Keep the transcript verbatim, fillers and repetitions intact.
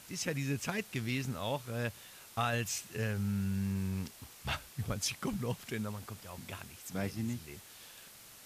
ist ja diese Zeit gewesen auch, äh, als, ähm, wie man sich kommt auf den, man kommt ja auch gar nichts. Weiß ich nicht.